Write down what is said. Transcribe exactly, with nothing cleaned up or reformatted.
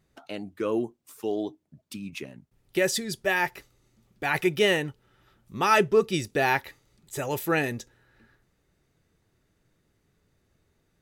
and go full degen. Guess who's back? Back again. My bookie's back. Tell a friend.